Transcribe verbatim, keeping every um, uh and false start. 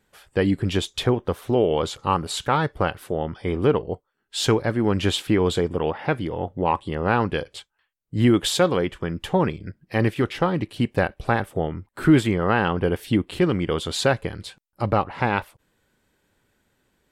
that you can just tilt the floors on the sky platform a little, so everyone just feels a little heavier walking around it. You accelerate when turning, and if you're trying to keep that platform cruising around at a few kilometers a second, about half